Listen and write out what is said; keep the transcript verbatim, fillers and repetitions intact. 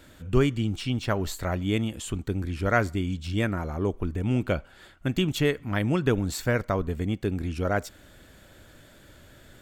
Doi din cinci australieni sunt îngrijorați de igiena la locul de muncă, în timp ce mai mult de un sfert au devenit îngrijorați